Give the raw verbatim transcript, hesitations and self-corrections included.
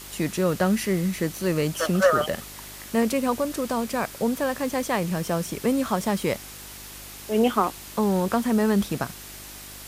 许只有当事人是最为清楚的。那这条关注到这儿，我们再来看一下下一条消息。喂，你好，夏雪。喂，你好。嗯，刚才没问题吧？